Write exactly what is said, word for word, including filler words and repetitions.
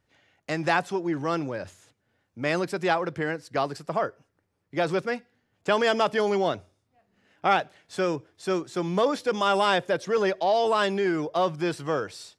And that's what we run with. Man looks at the outward appearance, God looks at the heart. You guys with me? Tell me I'm not the only one. All right, so, so, so most of my life, that's really all I knew of this verse.